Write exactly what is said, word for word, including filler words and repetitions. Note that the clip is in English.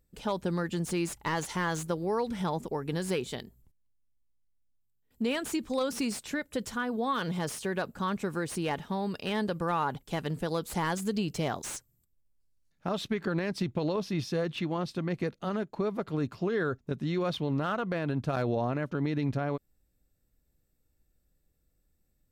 health emergencies, as has the World Health Organization. Nancy Pelosi's trip to Taiwan has stirred up controversy at home and abroad. Kevin Phillips has the details. House Speaker Nancy Pelosi said she wants to make it unequivocally clear that the U S will not abandon Taiwan after meeting Taiwan.